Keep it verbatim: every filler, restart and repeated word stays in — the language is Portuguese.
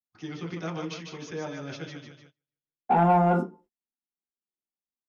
Porque eu sou pintava antes de conhecer a Leila Chatinho. Ah,